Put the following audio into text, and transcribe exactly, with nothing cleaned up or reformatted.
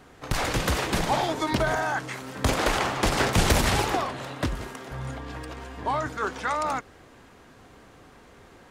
Hold them back! Arthur, John!